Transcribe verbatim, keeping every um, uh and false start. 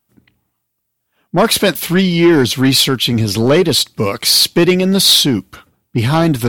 Mark spent three years researching his latest book, Spitting in the Soup, Behind the